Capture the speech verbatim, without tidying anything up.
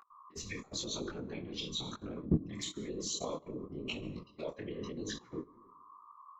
It's because of some kind of negligence, some kind of experience of the inability of the maintenance crew.